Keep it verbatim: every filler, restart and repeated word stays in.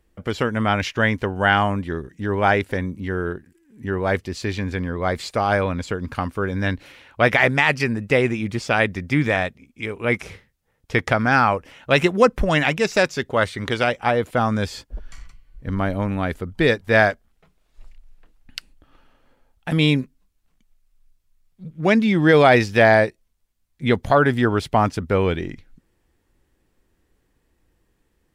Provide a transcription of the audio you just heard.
a certain amount of strength around your, your life and your your life decisions and your lifestyle and a certain comfort. And then, like, I imagine the day that you decide to do that, you know, like, to come out, like, at what point, I guess that's the question, because I, I have found this in my own life a bit, that, I mean, when do you realize that, you know, part of your responsibility